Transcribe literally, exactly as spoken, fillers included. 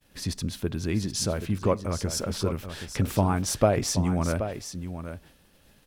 systems for diseases. So if you've got like a, a sort of confined space and you want to